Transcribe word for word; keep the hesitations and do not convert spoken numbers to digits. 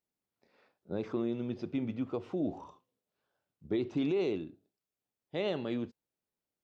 אנחנו היינו מצפים בדיוק הפוך. בית הלל, הם היו